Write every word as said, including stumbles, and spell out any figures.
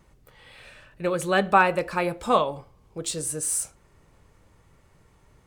And it was led by the Kayapo, which is this